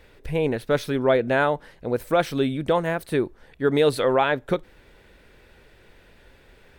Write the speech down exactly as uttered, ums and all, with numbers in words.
pain, especially right now. And with Freshly, you don't have to. Your meals arrive cooked